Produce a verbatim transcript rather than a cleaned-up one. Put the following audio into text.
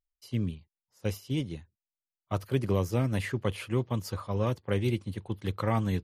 семи. Соседи. Открыть глаза, нащупать шлепанцы, халат, проверить, не текут ли краны и